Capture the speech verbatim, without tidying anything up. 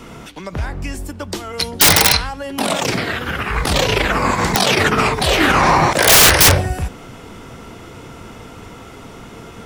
When my back is to the world, smiling when I'm